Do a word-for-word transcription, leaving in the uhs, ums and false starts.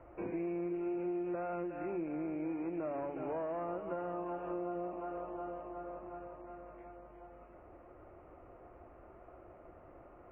الذين ظلموا